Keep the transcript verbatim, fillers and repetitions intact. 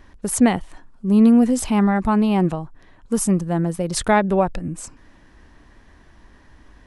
The smith, leaning with his hammer upon the anvil, listened to them as they described the weapons.